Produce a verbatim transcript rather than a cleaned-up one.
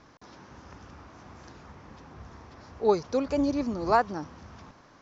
ой только не ревнуй ладно